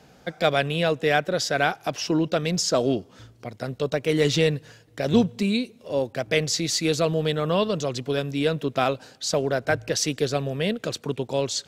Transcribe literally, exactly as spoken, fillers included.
que venir al teatre serà absolutament segur. Per tant, tota aquella gent que dubti o que pensi si és el moment o no, doncs els hi podem dir amb total seguretat que sí que és el moment, que els protocols